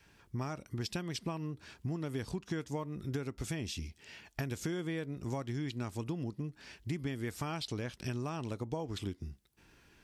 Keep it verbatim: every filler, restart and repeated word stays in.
Maar bestemmingsplannen moeten weer goedkeurd worden door de provincie. En de voorwaarden waar de huizen naar voldoen moeten, die zijn weer vastgelegd in landelijke bouwbesluiten.